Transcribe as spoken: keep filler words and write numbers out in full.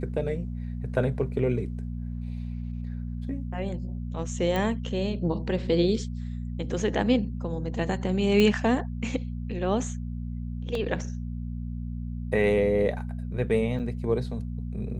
que están ahí, están ahí porque los leíste. Sí. Está bien. O sea que vos preferís, entonces también, como me trataste a mí de vieja, los libros. Eh, depende, es que por eso, mm,